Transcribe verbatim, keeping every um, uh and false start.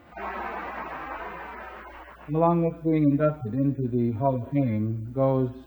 Along with being inducted into the Hall of Fame goes